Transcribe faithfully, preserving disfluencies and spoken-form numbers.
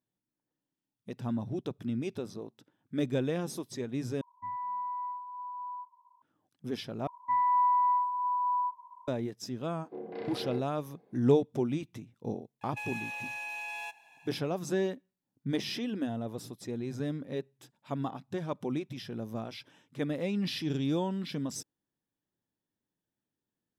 את המהות הפנימית הזאת מגלה הסוציאליזם ושלב היצירה הוא שלב לא פוליטי או א-פוליטי. בשלב זה משיל מעליו הסוציאליזם את המעטה הפוליטי של לבש כמעין שריון שמס...